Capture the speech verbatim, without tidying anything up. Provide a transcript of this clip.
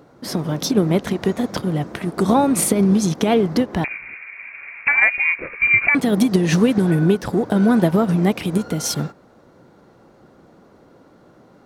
cent vingt kilomètres est peut-être la plus grande scène musicale de Paris. Interdit de jouer dans le métro à moins d'avoir une accréditation.